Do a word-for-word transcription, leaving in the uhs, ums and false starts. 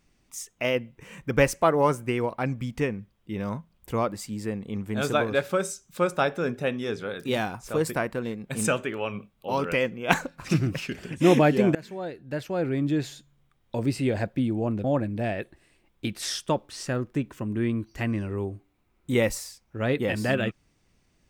and the best part was they were unbeaten, you know, throughout the season. Invincible. It was like their first first title in ten years, right? Yeah, Celtic, first title in, in and Celtic won all, all ten. Yeah. No, but I think yeah. that's why that's why Rangers. Obviously, you're happy you won. The, more than that, it stopped Celtic from doing ten in a row. Yes. Right? Yes. And that, I